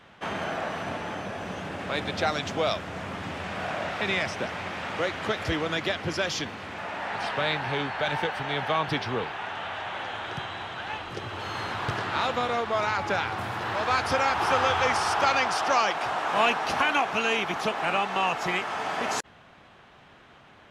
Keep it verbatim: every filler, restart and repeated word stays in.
Made the challenge well. Iniesta. Break quickly when they get possession. Spain who benefit from the advantage rule. Alvaro Morata. Well, that's an absolutely stunning strike. I cannot believe he took that on, Martin. It, it's